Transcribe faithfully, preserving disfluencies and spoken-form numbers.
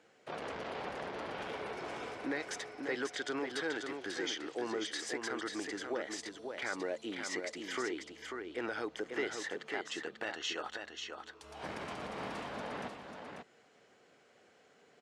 Next, they looked at an alternative position almost six hundred meters west, camera E sixty-three, in the hope that this had captured a better shot.